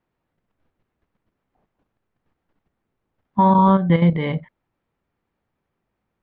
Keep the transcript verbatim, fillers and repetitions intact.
아 네네.